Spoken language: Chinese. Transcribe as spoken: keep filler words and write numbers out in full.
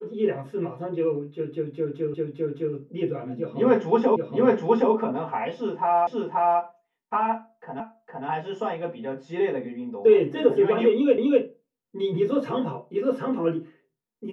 一两次马上就就就就就就就就逆转了就好了。因为足球，因为足球可能还是他是他他可能可能还是算一个比较激烈的一个运动。对，这个是关键，因为因为你你说长跑，你说长跑你。你